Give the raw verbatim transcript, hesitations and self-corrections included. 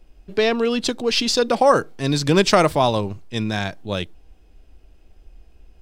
Bam really took what she said to heart and is going to try to follow in that, like,